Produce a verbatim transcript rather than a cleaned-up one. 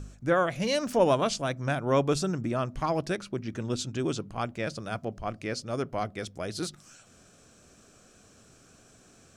There are a handful of us, like Matt Robeson and Beyond Politics, which you can listen to as a podcast on Apple Podcasts and other podcast places.